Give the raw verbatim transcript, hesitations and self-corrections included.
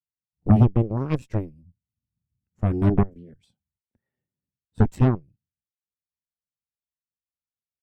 We have been live streaming for a number of years. So tell me,